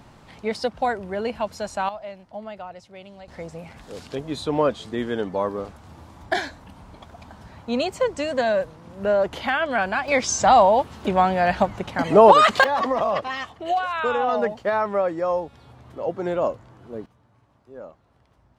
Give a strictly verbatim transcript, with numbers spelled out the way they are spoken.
Your support really helps us out, and oh my God, it's raining like crazy. Thank you so much, David and Barbara. You need to do the the camera, not yourself. Yvonne gotta help the camera. No, the camera. Wow. Put it on the camera, yo. Open it up. Like, yeah.